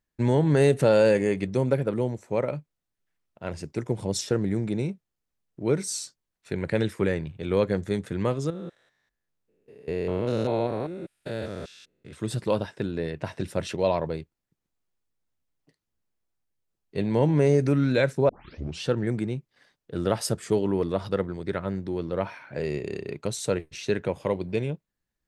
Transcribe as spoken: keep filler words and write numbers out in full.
المهم ايه، فجدهم ده كتب لهم في ورقه: انا سبت لكم خمستاشر مليون جنيه ورث في المكان الفلاني اللي هو كان فين، في المخزن. إيه، الفلوس هتلاقوها تحت ال... تحت الفرش جوه العربيه. المهم ايه، دول اللي عرفوا بقى خمستاشر مليون جنيه. اللي راح ساب شغله، واللي راح ضرب المدير عنده، واللي راح إيه، كسر الشركه وخرب الدنيا.